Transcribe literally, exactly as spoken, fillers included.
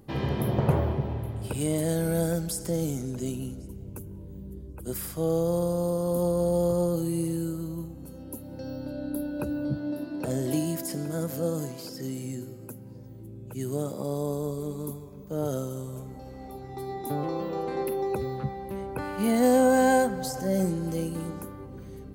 Here I'm standing before you. I lift my voice to you. You are all above. Here I'm standing